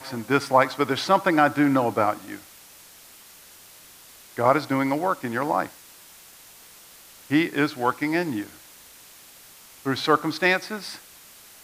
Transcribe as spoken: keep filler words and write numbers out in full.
and dislikes, but there's something I do know about you. God is doing a work in your life. He is working in you. Through circumstances,